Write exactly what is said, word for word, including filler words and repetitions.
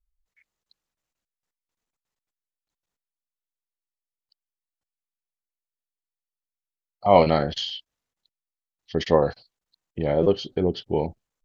Oh, nice. For sure. Yeah, it looks it looks cool.